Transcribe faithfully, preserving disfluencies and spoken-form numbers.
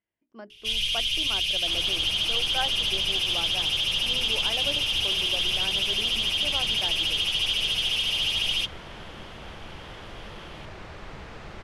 ಮತ್ತು ಪಟ್ಟಿ ಮಾತ್ರವಲ್ಲದೆ ಚೌಕಾಸಿಗೆ ಹೋಗುವಾಗ ನೀವು ಅಳವಡಿಸಿಕೊಳ್ಳುವ ವಿಧಾನಗಳು ಮುಖ್ಯವಾದುದಾಗಿದೆ.